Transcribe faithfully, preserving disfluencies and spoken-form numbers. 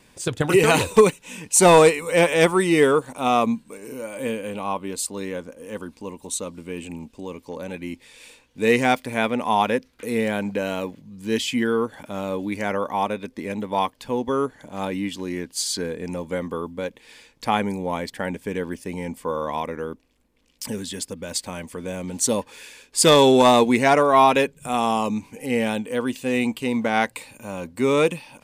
September thirtieth. Yeah. So every year, um, and obviously every political subdivision, political entity, they have to have an audit. And uh, this year uh, we had our audit at the end of October. Uh, usually it's uh, in November, but timing-wise, trying to fit everything in for our auditor, it was just the best time for them. And so so uh, we had our audit, um, and everything came back uh, good.